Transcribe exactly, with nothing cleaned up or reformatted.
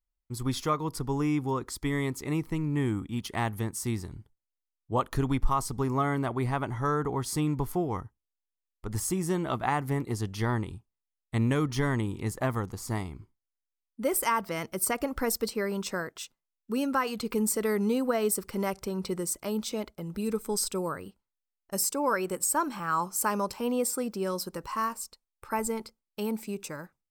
we struggle to believe we'll experience anything new each Advent season. What could we possibly learn that we haven't heard or seen before? But the season of Advent is a journey, and no journey is ever the same. This Advent at Second Presbyterian Church, we invite you to consider new ways of connecting to this ancient and beautiful story, a story that somehow simultaneously deals with the past, present, and future.